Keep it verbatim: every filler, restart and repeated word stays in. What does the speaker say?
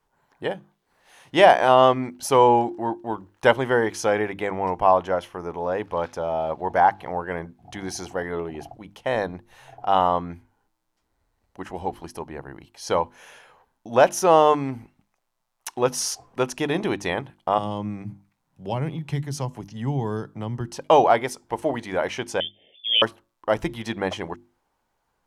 Yeah. Yeah, um, so we're, we're definitely very excited. Again, want to apologize for the delay, but uh, we're back, and we're going to do this as regularly as we can, um, which will hopefully still be every week. So let's um, let's let's get into it, Dan. Um, why don't you kick us off with your number ten? Oh, I guess before we do that, I should say, I think you did mention it. We're